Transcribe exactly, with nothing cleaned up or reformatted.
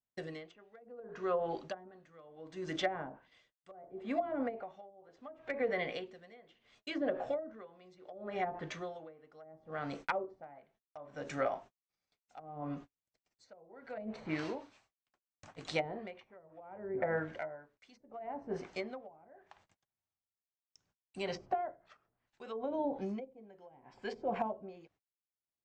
of an inch. A regular drill, diamond drill, will do the job. But if you want to make a hole that's much bigger than an eighth of an inch, using a core drill means you only have to drill away the glass around the outside of the drill. Um, so we're going to, again, make sure our water, our, our piece of glass is in the water. I'm going to start with a little nick in the glass. This will help me